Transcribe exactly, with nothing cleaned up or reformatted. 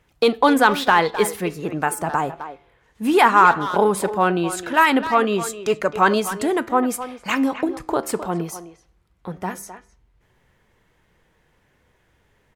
In unserem Stall ist für jeden was dabei. Wir haben große Ponys, kleine Ponys, dicke Ponys, dünne Ponys, lange und kurze Ponys. Und das